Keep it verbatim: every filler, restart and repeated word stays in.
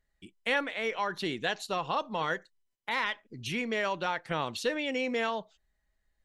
M A R T. That's the Hub Mart at gmail dot com. Send me an email.